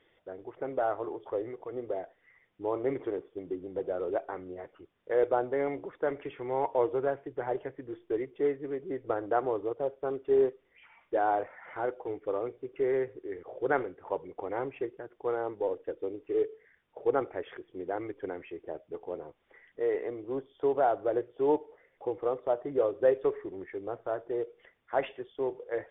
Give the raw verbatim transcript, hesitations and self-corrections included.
من گفتم به هر حال عذرخواهی میکنیم و ما نمیتونستیم بگیم به دلایل امنیتی. بنده هم گفتم که شما آزاد هستید به هر کسی دوست دارید جایزه بدید. بنده هم آزاد هستم که در هر کنفرانسی که خودم انتخاب میکنم شرکت کنم، با کسانی که خودم تشخیص میدم میتونم شرکت بکنم. امروز صبح اول صبح کنفرانس ساعت یازده صبح شروع میشد. من ساعت هشت صبح